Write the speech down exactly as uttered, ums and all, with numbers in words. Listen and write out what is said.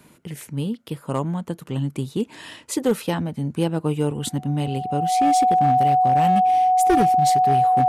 ρυθμοί και χρώματα του πλανήτη Γη, συντροφιά με την Πία Μπακογιώργου στην επιμέλεια και παρουσίαση και τον Ανδρέα Κοράνη στη ρύθμιση του ήχου.